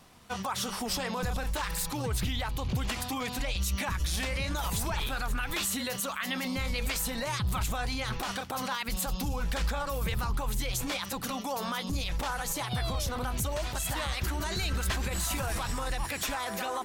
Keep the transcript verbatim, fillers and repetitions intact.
Ваших ушей мой рэп так скользкий, я тут подиктует речь, как Жириновский. Рэперов на веселе, они меня не веселят. Ваш вариант пока понравится только корове. Волков здесь нету, кругом одни поросята. Хочешь нам рацон поставить? Кунолингу с Пугачёвой. Под мой рэп качает голова.